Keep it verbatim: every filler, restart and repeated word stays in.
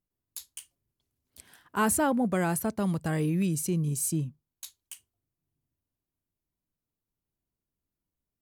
Asaa mụbara asatọ mụtara iri ise na isii.